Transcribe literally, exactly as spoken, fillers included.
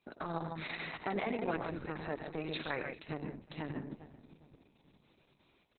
Um, and anyone who has had stage fright can can